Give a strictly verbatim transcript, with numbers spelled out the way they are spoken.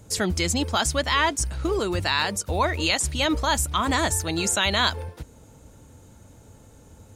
From Disney Plus with ads, Hulu with ads, or E S P N Plus on us when you sign up.